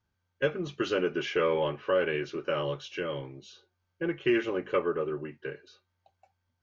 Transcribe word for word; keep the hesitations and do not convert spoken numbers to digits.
Evans presented the show on Fridays with Alex Jones, and occasionally covered other weekdays.